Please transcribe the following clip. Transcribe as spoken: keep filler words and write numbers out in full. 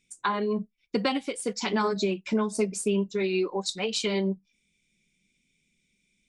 Um, the benefits of technology can also be seen through automation,